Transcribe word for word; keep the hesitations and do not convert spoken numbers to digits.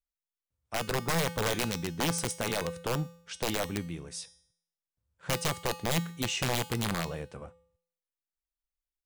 А другая половина беды состояла в том, что я влюбилась. Хотя в тот миг еще не понимала этого.